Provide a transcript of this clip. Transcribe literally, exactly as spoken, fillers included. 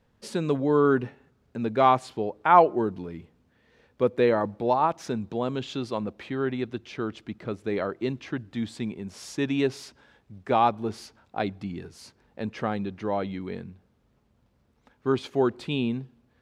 in the Word and the gospel outwardly, but they are blots and blemishes on the purity of the church because they are introducing insidious, godless ideas and trying to draw you in. Verse fourteen,